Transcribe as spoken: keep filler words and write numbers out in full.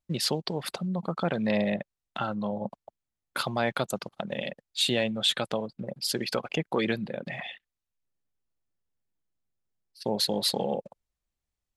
に相当負担のかかるね、あの、構え方とかね、試合の仕方をね、する人が結構いるんだよね。そうそうそう。